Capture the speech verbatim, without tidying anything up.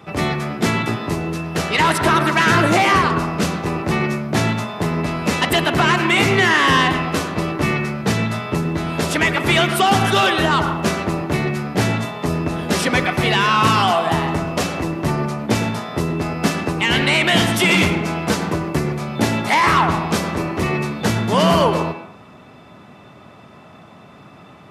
You know, it comes around here just about midnight. She make her feel so good, love. She make her feel alright. And her name is G. How? Whoa.